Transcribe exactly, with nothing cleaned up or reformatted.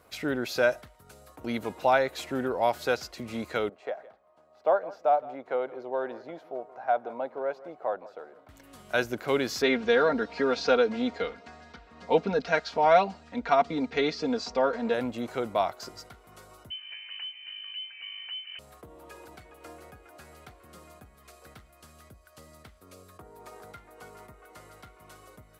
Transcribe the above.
Extruder set, leave apply extruder offsets to G-code checked. Start and stop G-code is where it is useful to have the microSD card inserted, as the code is saved there under Cura Setup G-code. Open the text file and copy and paste into start and end G-code boxes.